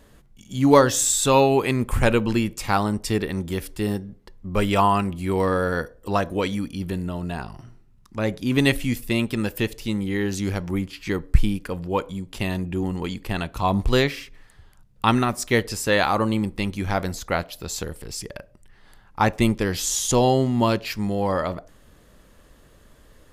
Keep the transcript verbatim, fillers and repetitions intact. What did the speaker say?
you are so incredibly talented and gifted beyond your, like, what you even know now. Like, even if you think in the fifteen years you have reached your peak of what you can do and what you can accomplish, I'm not scared to say I don't even think you haven't scratched the surface yet. I think there's so much more of